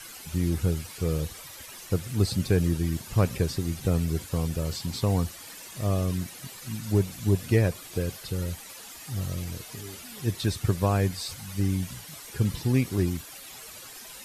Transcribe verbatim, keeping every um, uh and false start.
if you have, uh, have listened to any of the podcasts that we've done with Ram Dass and so on, um, would would get that uh, uh, it just provides the completely